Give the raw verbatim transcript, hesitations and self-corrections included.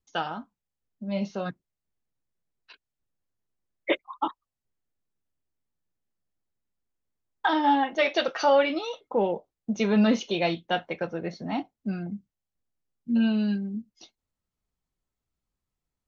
した瞑想。ああ、じゃあちょっと香りに、こう、自分の意識がいったってことですね。うん。うん。